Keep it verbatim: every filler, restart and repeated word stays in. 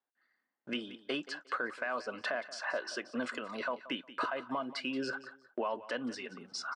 The eight per thousand tax has significantly helped the Piedmontese Waldensians.